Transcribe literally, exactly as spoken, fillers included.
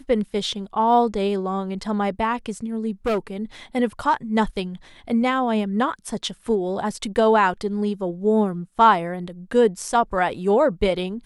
I've been fishing all day long until my back is nearly broken and have caught nothing, and now I am not such a fool as to go out and leave a warm fire and a good supper at your bidding.